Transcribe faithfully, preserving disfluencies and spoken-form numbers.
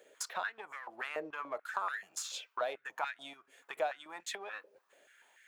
It's kind of a random occurrence, right? That got you that got you into it.